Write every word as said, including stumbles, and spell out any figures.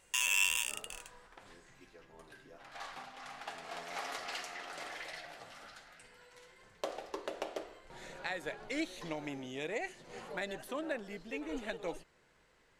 Geht ja gar nicht, ja. Also ich nominiere meinen besonderen Liebling, den Herrn Doktor